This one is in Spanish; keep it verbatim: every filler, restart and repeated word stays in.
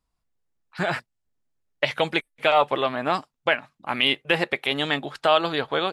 Es complicado por lo menos. Bueno, a mí desde pequeño me han gustado los videojuegos